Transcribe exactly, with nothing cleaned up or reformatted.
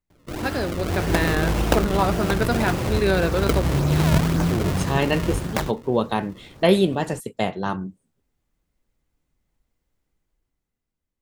ถ้าเกิดวนกลับมาคนร้อยคนนั้นก็ต้องพยายามขึ้นเรือแล้วก็จะตกอย่างนี้ใช่นั่นคือสิ่งที่เขากลัวกันได้ยินว่าจากสิบแปดลำ